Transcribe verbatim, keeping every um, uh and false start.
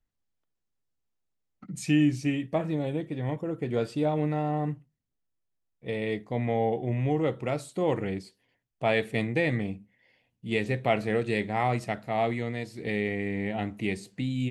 Sí, sí, parce, imagínate que yo me acuerdo que yo hacía una, eh, como un muro de puras torres para defenderme. Y ese parcero llegaba y sacaba aviones eh, antiespía